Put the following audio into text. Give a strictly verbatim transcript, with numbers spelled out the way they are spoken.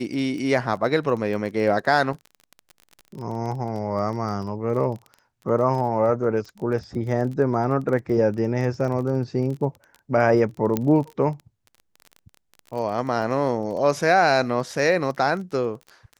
y, y, y ajá, para que el promedio me quede bacano. No joda, mano, pero, pero joda, tú eres cool exigente, mano, tras que ya tienes esa nota en cinco, vas a ir por gusto. Oh, mano, o sea, no sé, no tanto.